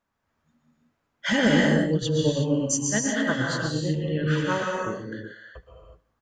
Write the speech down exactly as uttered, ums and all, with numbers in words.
Helen was born in Stenhouse near Falkirk.